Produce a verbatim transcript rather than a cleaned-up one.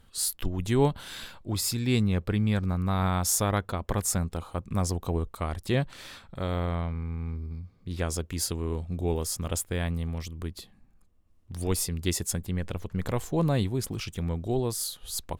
студио, усиление примерно на сорок процентов на звуковой карте. Я записываю голос на расстоянии, может быть, восемь-десять сантиметров от микрофона, и вы слышите мой голос спокойно.